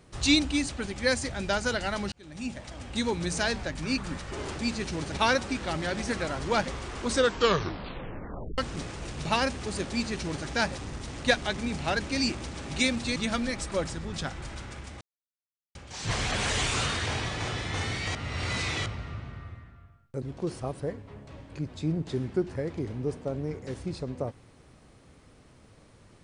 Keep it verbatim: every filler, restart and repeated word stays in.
चीन की इस प्रतिक्रिया से अंदाजा लगाना मुश्किल नहीं है कि वो मिसाइल तकनीक में पीछे छोड़ सकता। भारत की कामयाबी से डरा हुआ है। उसे लगता है भारत उसे पीछे छोड़ सकता है। क्या अग्नि भारत के लिए गेम चेंज? हमने एक्सपर्ट से पूछा। बिल्कुल साफ है कि चीन चिंतित है कि हिंदुस्तान ने ऐसी क्षमता